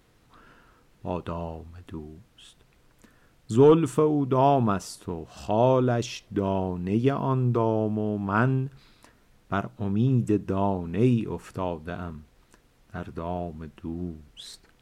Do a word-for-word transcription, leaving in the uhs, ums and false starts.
آدام دوست. زلف او دام است و خالش دانه آن دام و من بر امید دانه ای افتاده ام در دام دوست.